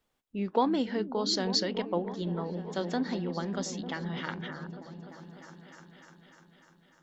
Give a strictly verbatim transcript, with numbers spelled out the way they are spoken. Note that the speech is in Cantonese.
如果未去過上水嘅寶劍路，就真係要搵個時間去行下